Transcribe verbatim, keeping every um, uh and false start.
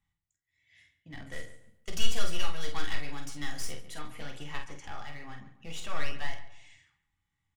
you know, the the details you don't really want everyone to know, so you don't feel like you have to tell everyone your story, but